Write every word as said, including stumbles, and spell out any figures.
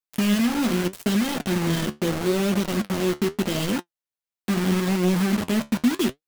panel on the summit and the, the role that I'm hired to today. Um, and I will hand it back to Judy.